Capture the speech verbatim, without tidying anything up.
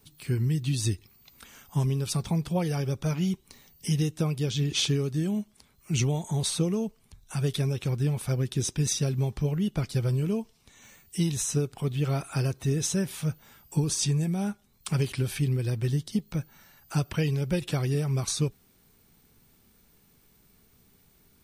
médusé. En mille neuf cent trente-trois, il arrive à Paris. Il est engagé chez Odéon, jouant en solo, avec un accordéon fabriqué spécialement pour lui par Cavagnolo. Il se produira à la T S F, au cinéma, avec le film La Belle Équipe. Après une belle carrière, Marceau